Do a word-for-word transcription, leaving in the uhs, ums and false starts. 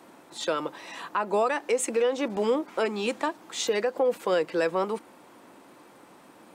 chama. Agora, esse grande boom, Anitta chega com o funk, levando